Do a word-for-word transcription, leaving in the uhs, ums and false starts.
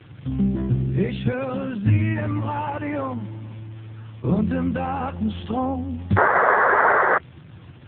Ich höre sie im Radio und im Datenstrom.